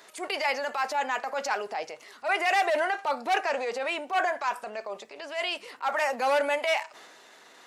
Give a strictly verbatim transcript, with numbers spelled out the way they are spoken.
છૂટી જાય છે અને પાછા નાટકો ચાલુ થાય છે. હવે જ્યારે બહેનોને પગભર કરવી હોય છે, હવે ઇમ્પોર્ટન્ટ પાર્ટ તમને કહું છું કે ઇટ ઇઝ વેરી, આપણે ગવર્મેન્ટે